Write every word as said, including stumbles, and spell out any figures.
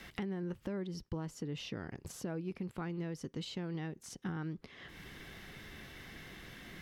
And then the third is Blessed Assurance. So you can find those at the show notes. Um,